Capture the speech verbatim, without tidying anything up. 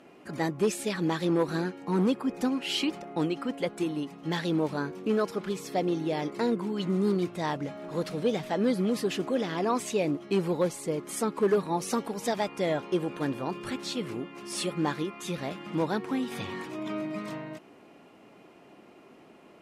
D'un dessert Marie Morin. En écoutant Chut, on écoute la télé. Marie Morin, une entreprise familiale, un goût inimitable. Retrouvez la fameuse mousse au chocolat à l'ancienne et vos recettes sans colorant, sans conservateur et vos points de vente près de chez vous sur marie tiret morin point f r.